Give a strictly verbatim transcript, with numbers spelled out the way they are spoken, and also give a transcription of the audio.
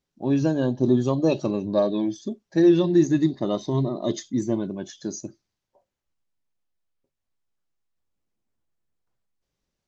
O yüzden yani televizyonda yakaladım daha doğrusu. Televizyonda izlediğim kadar sonra açıp izlemedim açıkçası.